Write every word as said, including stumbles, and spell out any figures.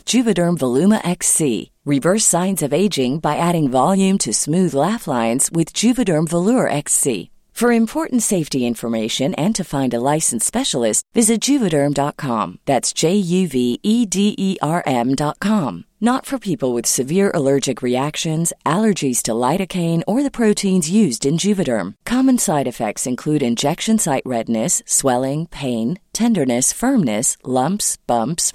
Juvederm Voluma X C. Reverse signs of aging by adding volume to smooth laugh lines with Juvederm Volure X C. For important safety information and to find a licensed specialist, visit Juvederm dot com. That's J U V E D E R M dot com. Not for people with severe allergic reactions, allergies to lidocaine, or the proteins used in Juvederm. Common side effects include injection site redness, swelling, pain, tenderness, firmness, lumps, bumps,